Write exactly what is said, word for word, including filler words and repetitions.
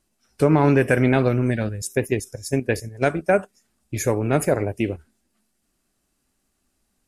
Toma un determinado número de especies presentes en el hábitat y su abundancia relativa.